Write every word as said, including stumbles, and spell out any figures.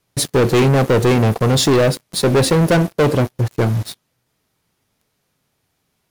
proteína a proteína conocidas, se presentan otras cuestiones.